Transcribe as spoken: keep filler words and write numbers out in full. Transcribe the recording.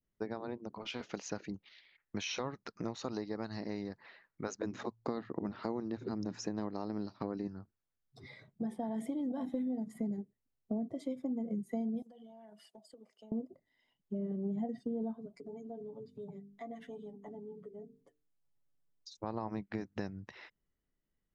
ده جمال النقاش الفلسفي. مش شرط نوصل لإجابة نهائية، بس بنفكر وبنحاول نفهم نفسنا والعالم اللي حوالينا. بس على سيرة بقى فهم نفسنا، هو انت شايف ان الانسان يقدر يعرف نفسه بالكامل؟ يعني هل في لحظة كده نقدر نقول فيها انا فاهم انا مين بجد؟ سؤال عميق جدا.